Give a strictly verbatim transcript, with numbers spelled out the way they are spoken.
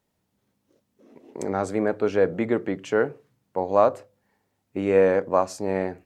nazvime to, že bigger picture pohľad je vlastne